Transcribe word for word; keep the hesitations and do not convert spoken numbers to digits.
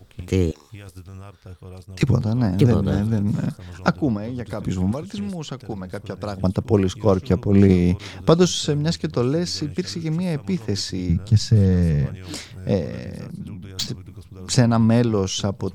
Τι. Τίποτα, ναι. Τίποτα. Δεν, δεν, δεν. Ακούμε για κάποιους βομβαρδισμούς, ακούμε κάποια πράγματα πολύ σκόρπια, πολύ. Πάντως, μιας και το λες, υπήρξε και μια επίθεση και σε, ε, σε, σε ένα μέλος από